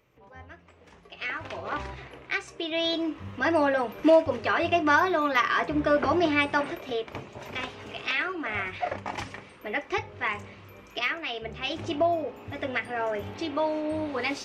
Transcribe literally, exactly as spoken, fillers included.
Quên mất cái áo của Aspirin mới mua luôn, mua cùng chỗ với cái vớ luôn, là ở chung cư bốn mươi hai Tôn Thất Hiệp. Đây cái áo mà mình rất thích, và cái áo này mình thấy Chibu đã từng mặc rồi, Chibu của